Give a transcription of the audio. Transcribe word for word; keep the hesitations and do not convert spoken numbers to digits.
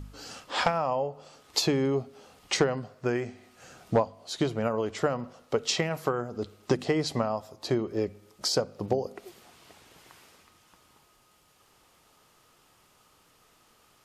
how to trim the, well, excuse me, not really trim, but chamfer the, the case mouth to accept the bullet.